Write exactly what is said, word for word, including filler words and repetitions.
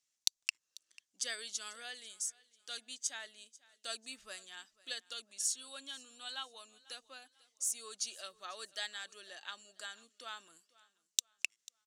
Jerry John Rawlings, tɔgbi Charlie, tɔgbi Ʋenya kple tɔgbi siwo nye nunɔla wɔ nuteƒe siwo dzi eʋawo dana ɖo le amugãnutɔa me.